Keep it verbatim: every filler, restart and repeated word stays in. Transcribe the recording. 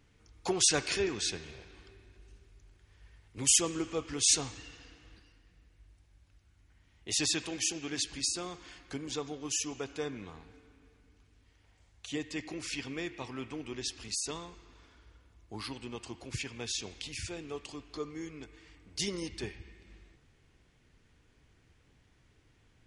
consacrés au Seigneur. Nous sommes le peuple saint. Et c'est cette onction de l'Esprit Saint que nous avons reçue au baptême, qui a été confirmée par le don de l'Esprit Saint au jour de notre confirmation, qui fait notre commune dignité.